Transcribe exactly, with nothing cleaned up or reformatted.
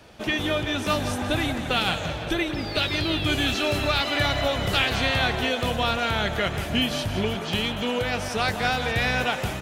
Quinhones aos trinta, trinta minutos de jogo, abre a contagem aqui no Maraca, explodindo essa galera.